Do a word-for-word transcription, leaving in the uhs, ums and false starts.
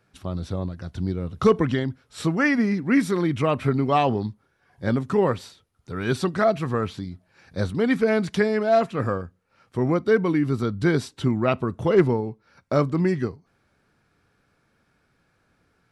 Fun as hell, and I got to meet her at a Clipper game. Saweetie recently dropped her new album, and of course, there is some controversy, as many fans came after her for what they believe is a diss to rapper Quavo of the Migos.